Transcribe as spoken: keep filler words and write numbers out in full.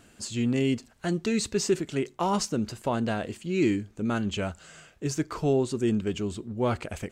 as you need, and do specifically ask them to find out if you, the manager, is the cause of the individual's work ethic